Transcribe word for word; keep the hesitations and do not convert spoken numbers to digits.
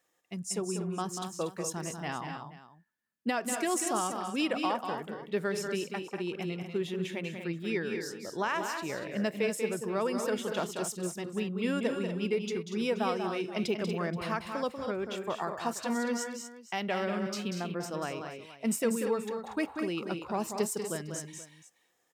And so, and we, so we must, must focus, focus on it now. now. Now, at now, Skillsoft, we'd offered diversity, diversity, equity, and inclusion training, training for years. years. But last year, in the face of a growing social justice movement, we knew that we needed to reevaluate and take a more impactful approach for our customers and our own team members alike. And so we worked quickly across disciplines